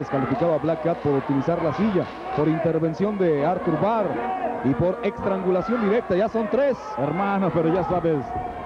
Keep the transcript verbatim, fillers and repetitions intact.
Descalificado a Black Cat por utilizar la silla, por intervención de Arthur Barr y por estrangulación directa. Ya son tres. Hermano, pero ya sabes,